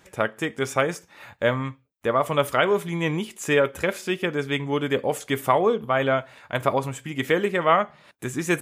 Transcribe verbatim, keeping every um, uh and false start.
Taktik. Das heißt, ähm, der war von der Freiwurflinie nicht sehr treffsicher, deswegen wurde der oft gefoult, weil er einfach aus dem Spiel gefährlicher war. Das ist jetzt